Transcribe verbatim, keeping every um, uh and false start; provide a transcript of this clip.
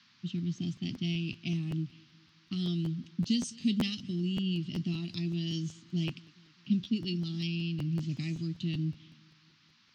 services that day, and um, just could not believe and thought I was like completely lying. And he's like, I worked in